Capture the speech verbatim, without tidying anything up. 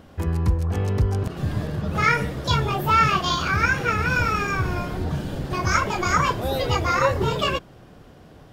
क्या मजा आ रहा है। आहा दबाओ दबाओ अच्छे से दबाओ।